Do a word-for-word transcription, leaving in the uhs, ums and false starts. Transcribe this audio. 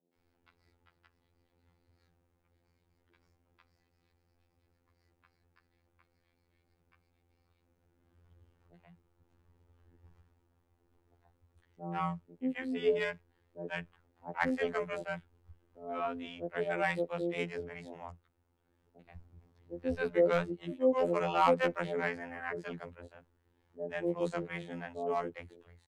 Now, if you see here that axial compressor, uh, the pressure rise per stage is very small. Okay. This is because if you go for a larger pressure rise in an axial compressor, then flow separation and stall takes place.